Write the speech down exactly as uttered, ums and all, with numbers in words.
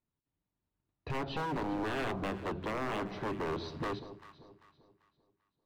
Touch on the knob of the door triggers this.